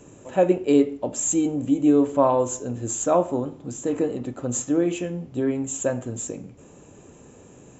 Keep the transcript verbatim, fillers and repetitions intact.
Having eight obscene video files in his cell phone was taken into consideration during sentencing.